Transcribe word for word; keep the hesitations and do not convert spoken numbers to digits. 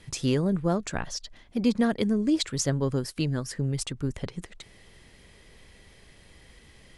tall and well-dressed, and did not in the least resemble those females whom Mister Booth had hitherto